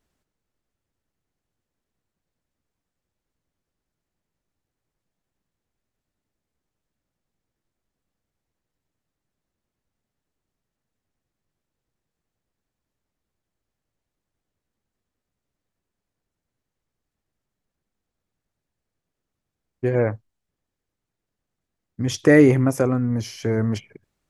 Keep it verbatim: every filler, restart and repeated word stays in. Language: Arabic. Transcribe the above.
ياه. مش تايه مثلا، مش مش